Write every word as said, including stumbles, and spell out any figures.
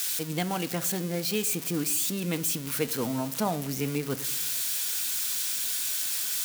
Évidemment, les personnes âgées, c'était aussi, même si vous faites, on l'entend, vous aimez votre